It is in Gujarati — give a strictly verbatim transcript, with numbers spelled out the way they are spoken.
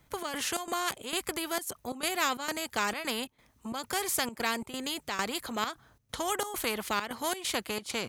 વર્ષોમાં એક દિવસ ઉમેરાવાને કારણે મકર સંક્રાંતિની તારીખમાં થોડો ફેરફાર હોઈ શકે છે.